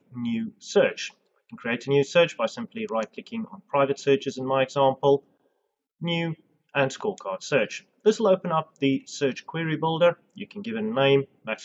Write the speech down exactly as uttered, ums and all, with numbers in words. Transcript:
new search. I can create a new search by simply right-clicking on private searches in my example, new, and scorecard search. This will open up the search query builder. You can give it a name,